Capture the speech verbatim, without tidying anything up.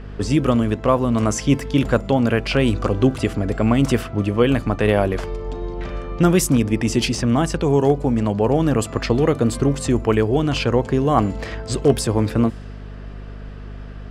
Зібрано і відправлено на схід кілька тонн речей, продуктів, медикаментів, будівельних матеріалів. Навесні дві тисячі сімнадцятого року Міноборони розпочало реконструкцію полігона «Широкий лан» з обсягом фінансування